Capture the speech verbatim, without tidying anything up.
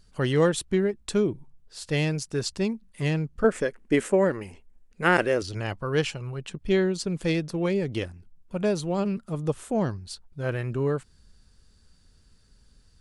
For your spirit, too, stands distinct and perfect before me, not as an apparition which appears and fades away again, but as one of the forms that endure.